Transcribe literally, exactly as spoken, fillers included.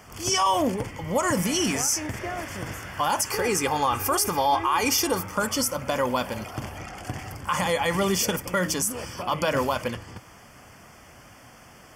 Yo, what are these? Oh, that's crazy. Hold on. First of all, I should have purchased a better weapon. I, I really should have purchased a better weapon.